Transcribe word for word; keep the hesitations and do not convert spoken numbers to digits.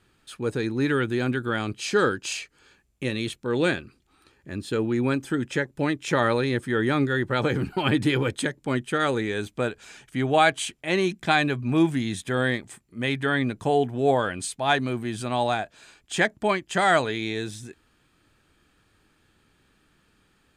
with a leader of the underground church in East Berlin. And so we went through Checkpoint Charlie. If you're younger, you probably have no idea what Checkpoint Charlie is. But if you watch any kind of movies during made during the Cold War and spy movies and all that, Checkpoint Charlie is